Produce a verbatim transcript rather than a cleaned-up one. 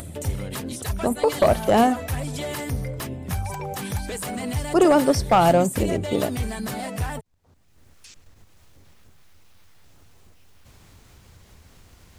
È un po' forte, eh? Pure quando sparo, incredibile.